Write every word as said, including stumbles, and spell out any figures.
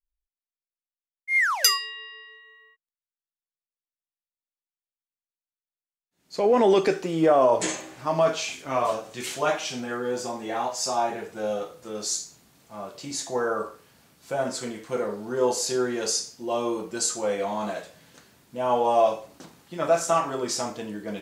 So I want to look at the uh, how much uh, deflection there is on the outside of the, the uh, T-square fence when you put a real serious load this way on it. Now, uh, you know, that's not really something you're going to